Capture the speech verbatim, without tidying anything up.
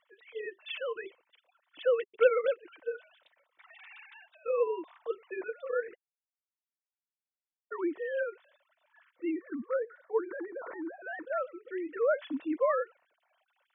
It's Shelby. Shelby's better ready for this. So, let's do this already. Here we have the Simplex forty ninety-nine nine thousand three collection T-Bar.